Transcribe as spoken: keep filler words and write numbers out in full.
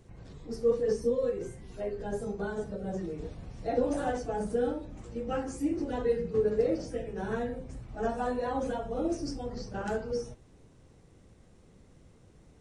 os professores da educação básica brasileira. É com satisfação que participo da abertura deste seminário para avaliar os avanços conquistados